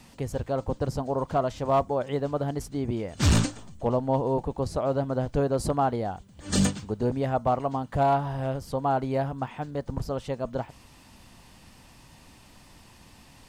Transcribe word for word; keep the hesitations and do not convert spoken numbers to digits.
sarkaal ku tirsan ururka al-shabaab oo ciidamada hanis dhiibiyeen kulamo oo ku socda madaxtooyada Soomaaliya gudoomiyaha baarlamaanka Soomaaliya Maxamed Mursal Sheekh Abdiraxmaan